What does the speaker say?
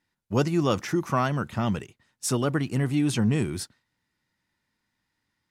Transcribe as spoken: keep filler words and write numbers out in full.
Whether you love true crime or comedy, celebrity interviews or news,